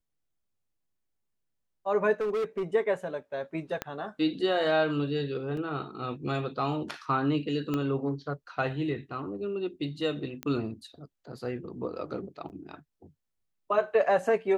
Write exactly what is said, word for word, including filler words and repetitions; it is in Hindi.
और भाई तुमको ये पिज्जा कैसा लगता है, पिज्जा खाना? पिज्जा यार मुझे जो है ना, अ, मैं बताऊं, खाने के लिए तो मैं लोगों के साथ खा ही लेता हूँ, लेकिन मुझे पिज्जा बिल्कुल नहीं अच्छा लगता, सही ब- ब- अगर बताऊं मैं आपको। बट ऐसा क्यों?